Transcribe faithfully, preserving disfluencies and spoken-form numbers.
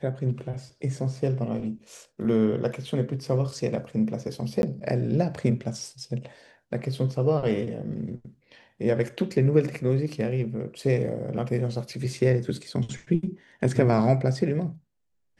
Elle a pris une place essentielle dans la vie. Le, la question n'est plus de savoir si elle a pris une place essentielle. Elle a pris une place essentielle. La question de savoir est, euh, et avec toutes les nouvelles technologies qui arrivent, tu sais, euh, l'intelligence artificielle et tout ce qui s'ensuit, est-ce qu'elle va remplacer l'humain?